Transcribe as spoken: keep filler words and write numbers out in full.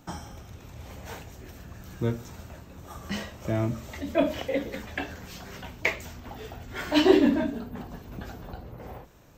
Lift. Down. Okay.